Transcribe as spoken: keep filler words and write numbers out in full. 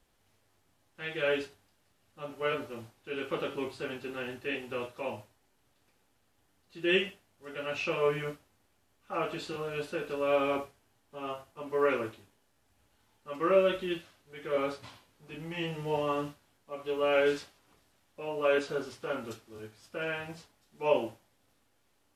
Hi guys, and welcome to the Photoclub seventeen nineteen dot com. Today we're gonna show you how to set up uh, umbrella kit. Umbrella kit because the main one of the lights, all lights has a standard like stands, bulb.